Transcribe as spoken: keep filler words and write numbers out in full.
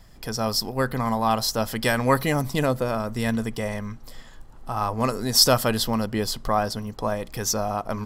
because I was working on a lot of stuff. Again, working on, you know, the the end of the game. Uh, one of the stuff I just want to be a surprise when you play it, because uh, I'm